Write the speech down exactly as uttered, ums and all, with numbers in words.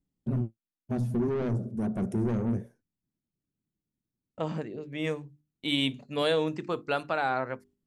más frío de a partir de ahora. Ah, Dios mío. Y no hay algún tipo de plan para re-